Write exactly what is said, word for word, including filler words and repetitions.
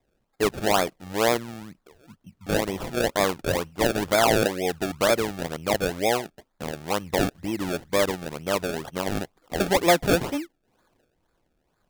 it's like one Bonnie or, or Johnny Vowel will be better when another won't, and one Bolt Beater is better when another is not. Oh, what location?